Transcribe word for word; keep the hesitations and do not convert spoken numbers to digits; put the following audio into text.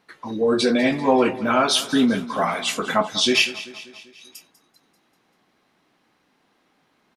awards an annual Ignaz Friedman Prize for composition.